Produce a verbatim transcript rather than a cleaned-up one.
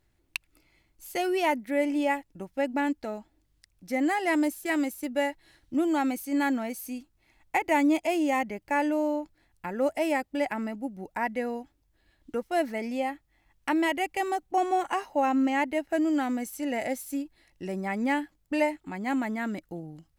Se wuiadrelia, ɖoƒe gbãtɔ. Dzena le ame sia ame si be nunɔamesi nanɔ esi. Eɖanye eya ɖeka loo alo eya kple ame bubu aɖewo. Ɖoƒe evelia, ame aɖeke mekpɔ mɔ axɔ ame aɖe ƒe nunɔamesi le esi le nyanya kple manyamanya me o.